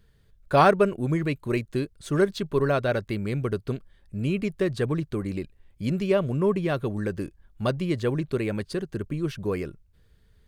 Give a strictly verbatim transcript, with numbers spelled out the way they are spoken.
carbon உமிழ்வைக் குறைத்து சுழற்சிப் பொருளாதாரத்தை மேம்படுத்தும் நீடித்த ஜவுளித் தொழிலில் இந்தியா முன்னோடியாக உள்ளது மத்திய ஜவுளித்துறை அமைச்சர் திரு பியூஷ் கோயல்